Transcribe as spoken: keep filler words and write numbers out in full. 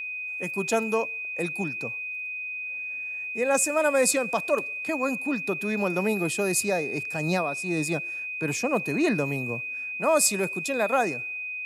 escuchando el culto. Y en la semana me decían, pastor, qué buen culto tuvimos el domingo. Y yo decía, escañaba así, decía, pero yo no te vi el domingo. No, si lo escuché en la radio.